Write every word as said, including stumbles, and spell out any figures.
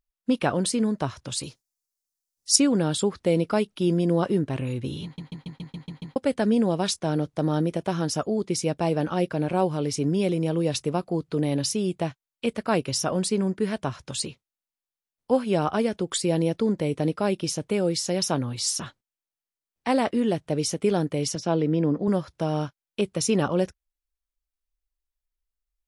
Mikä on sinun tahtosi? Siunaa suhteeni kaikkiin minua ympäröiviin. Opeta minua vastaanottamaan mitä tahansa uutisia päivän aikana rauhallisin mielin ja lujasti vakuuttuneena siitä, että kaikessa on sinun pyhä tahtosi. Ohjaa ajatuksiani ja tunteitani kaikissa teoissa ja sanoissa. Älä yllättävissä tilanteissa salli minun unohtaa, että sinä olet